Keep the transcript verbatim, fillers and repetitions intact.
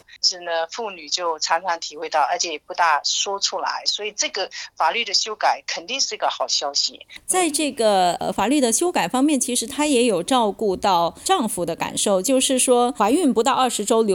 是呢，妇女就常常体会到，而且也不大说出来，所以这个法律的修改肯定是一个好消息。在这个、呃、法律的修改方面，其实它也有照顾到丈夫的感受，就是说怀孕不到二十周